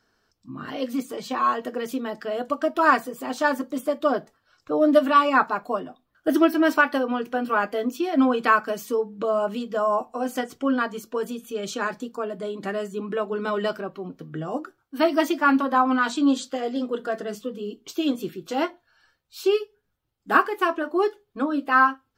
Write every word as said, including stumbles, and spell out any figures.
Mai există și altă grăsime, că e păcătoasă, se așează peste tot, pe unde vrea ea pe acolo. Îți mulțumesc foarte mult pentru atenție. Nu uita că sub video o să-ți pun la dispoziție și articole de interes din blogul meu lăcră punct blog. Vei găsi ca întotdeauna și niște linkuri către studii științifice. Și dacă ți-a plăcut, nu uita